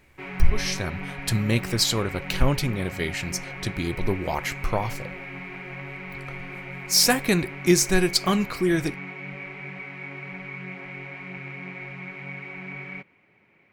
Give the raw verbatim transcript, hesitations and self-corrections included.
push them to make this sort of accounting innovations to be able to watch profit. Second is that it's unclear that